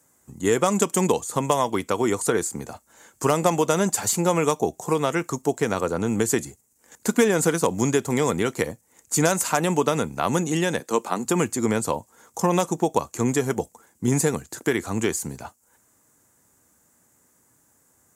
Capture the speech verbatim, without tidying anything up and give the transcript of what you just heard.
예방접종도 선방하고 있다고 역설했습니다. 불안감보다는 자신감을 갖고 코로나를 극복해 나가자는 메시지. 특별연설에서 문 대통령은 이렇게 지난 사 년보다는 남은 일 년에 더 방점을 찍으면서 코로나 극복과 경제 회복, 민생을 특별히 강조했습니다.